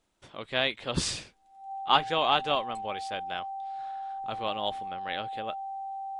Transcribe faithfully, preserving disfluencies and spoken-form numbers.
Okay, because I don't I don't remember what he said now. I've got an awful memory. Okay, let